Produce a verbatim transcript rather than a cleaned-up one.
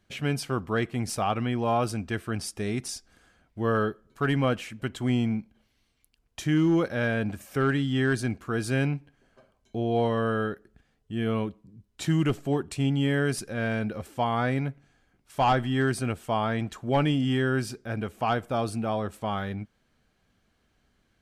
punishments for breaking sodomy laws in different states were pretty much between two and thirty years in prison, or, you know, two to fourteen years and a fine, five years and a fine, twenty years and a five thousand dollars fine.